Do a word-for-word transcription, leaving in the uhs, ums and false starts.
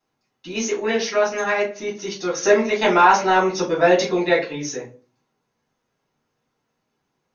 Diese Unentschlossenheit zieht sich durch sämtliche Maßnahmen zur Bewältigung der Krise.